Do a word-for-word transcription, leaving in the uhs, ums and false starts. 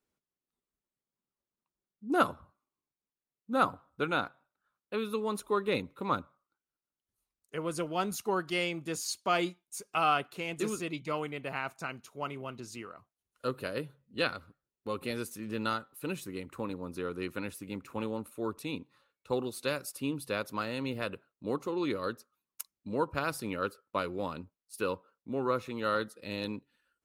No. No, they're not. It was a one-score game. Come on. It was a one-score game despite uh, Kansas was, City going into halftime twenty-one to zero. Okay, yeah. Well, Kansas City did not finish the game twenty-one zero. They finished the game twenty-one fourteen. Total stats, team stats, Miami had more total yards, more passing yards by one, still, more rushing yards, and